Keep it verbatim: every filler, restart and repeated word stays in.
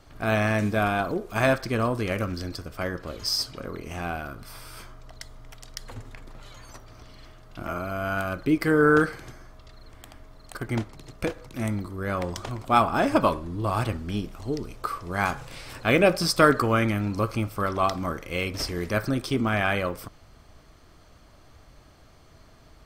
And, uh, oh, I have to get all the items into the fireplace. What do we have? Uh, beaker, cooking pit, and grill. Oh, wow, I have a lot of meat. Holy crap. I'm gonna have to start going and looking for a lot more eggs here. Definitely keep my eye out for